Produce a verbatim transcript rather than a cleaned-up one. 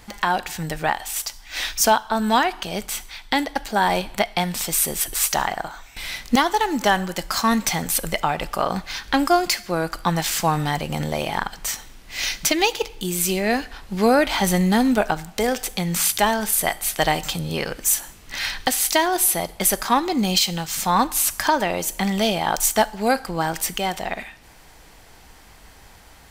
out from the rest. So I'll mark it and apply the emphasis style. Now that I'm done with the contents of the article, I'm going to work on the formatting and layout. To make it easier, Word has a number of built-in style sets that I can use. A style set is a combination of fonts, colors, and layouts that work well together.